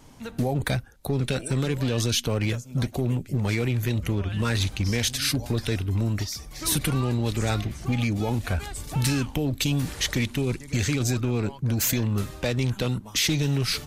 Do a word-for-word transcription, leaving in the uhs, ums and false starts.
Wonka conta a maravilhosa história de como o maior inventor, mágico e mestre chocolateiro do mundo se tornou no adorado Willy Wonka. De Paul King, escritor e realizador do filme Paddington, chega-nos